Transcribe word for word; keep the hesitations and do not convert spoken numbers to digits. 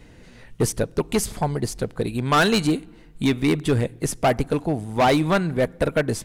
Disturb, तो किस form में डिस्टर्ब करेगी? मान लीजिए ये वेव जो है इस पार्टिकल को वाई वन वेक्टर का